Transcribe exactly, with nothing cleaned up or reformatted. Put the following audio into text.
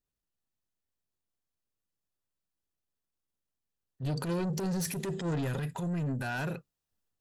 Yo creo entonces que te podría recomendar